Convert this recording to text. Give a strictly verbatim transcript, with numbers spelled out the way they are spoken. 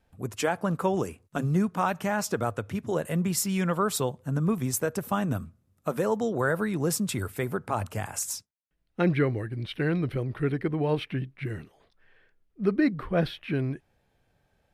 with Jacqueline Coley, a new podcast about the people at N B C Universal and the movies that define them. Available wherever you listen to your favorite podcasts. I'm Joe Morgenstern, the film critic of the Wall Street Journal. The big question